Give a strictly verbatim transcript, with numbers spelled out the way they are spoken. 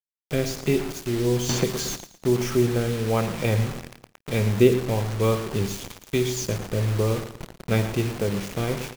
S eight zero six two three nine one M and date of birth is fifth September nineteen thirty-five.